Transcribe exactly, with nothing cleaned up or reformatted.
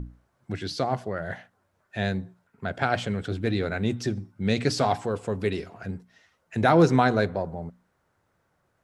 which is software, and my passion, which was video, and I need to make a software for video. And, and that was my light bulb moment.